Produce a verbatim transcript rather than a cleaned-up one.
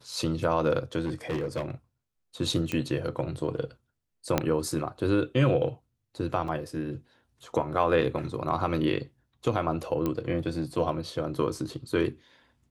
行销的，就是可以有这种是兴趣结合工作的这种优势嘛。就是因为我就是爸妈也是广告类的工作，然后他们也就还蛮投入的，因为就是做他们喜欢做的事情，所以